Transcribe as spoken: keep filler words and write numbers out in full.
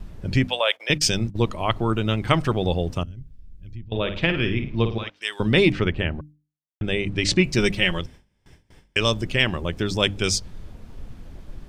And people like Nixon look awkward and uncomfortable the whole time. And people like Kennedy look like they were made for the camera. And they, they speak to the camera. They love the camera. Like there's like this